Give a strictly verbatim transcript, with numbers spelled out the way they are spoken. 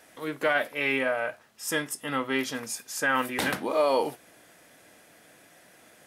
We've got a uh, Synth Innovations sound unit. Whoa!